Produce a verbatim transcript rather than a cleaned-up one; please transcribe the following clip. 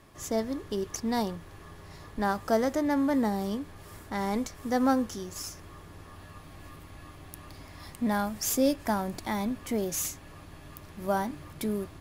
seven, eight, nine. Now color the number nine and the monkeys. Now say count and trace. one, two,